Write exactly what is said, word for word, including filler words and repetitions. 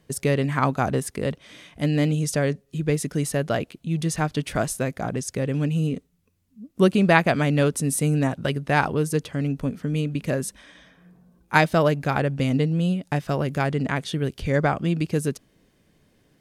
is good and how God is good. And then he started, he basically said, like, you just have to trust that God is good. And when he, looking back at my notes and seeing that, like, that was the turning point for me, because I felt like God abandoned me. I felt like God didn't actually really care about me, because it's